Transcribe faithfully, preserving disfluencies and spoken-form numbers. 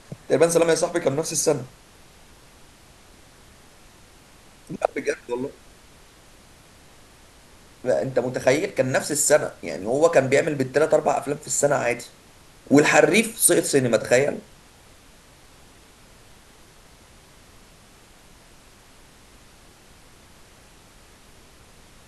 تقريبا سلام يا صاحبي كان نفس السنه. لا بجد والله. لا، انت متخيل كان نفس السنه، يعني هو كان بيعمل بالثلاث اربع افلام في السنه عادي. والحريف سقط سينما، تخيل.